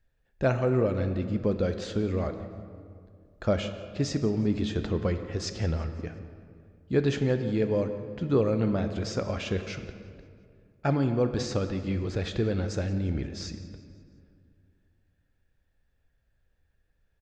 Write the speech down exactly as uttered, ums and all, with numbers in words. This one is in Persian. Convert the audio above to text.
در حال رانندگی با دایتسوی رانه. کاش کسی به اون بگه چطور با این حس کنار بیاد. یادش میاد یه بار تو دوران مدرسه عاشق شده، اما این بار به سادگی گذشته به نظر نمی رسید.